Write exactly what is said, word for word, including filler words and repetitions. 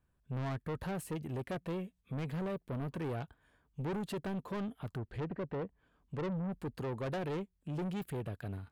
ᱱᱚᱣᱟ ᱴᱚᱴᱷᱟ ᱥᱮᱪ ᱞᱮᱠᱟᱛᱮ ᱢᱮᱜᱷᱟᱞᱚᱭ ᱯᱚᱱᱚᱛ ᱨᱮᱭᱟᱜ ᱵᱩᱨᱩ ᱪᱮᱛᱟᱱ ᱠᱷᱚᱱ ᱟᱹᱛᱩ ᱯᱷᱮᱰ ᱠᱟᱛᱮ ᱵᱨᱚᱦᱢᱚᱯᱩᱛᱨᱚ ᱜᱟᱰᱟ ᱨᱮ ᱞᱤᱸᱜᱤ ᱯᱷᱮᱰ ᱟᱠᱟᱱᱟ ᱾